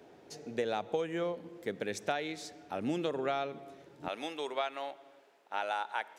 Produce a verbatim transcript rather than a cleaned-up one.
del apoyo que prestáis al mundo rural, al mundo urbano, a la actividad